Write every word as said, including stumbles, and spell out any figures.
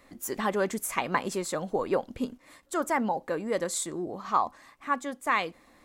他就会去采买一些生活用品。就在某个月的十五号，他就在